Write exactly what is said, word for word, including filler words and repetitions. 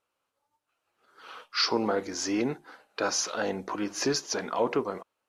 Schon mal gesehen, dass ein Polizist sein Auto beim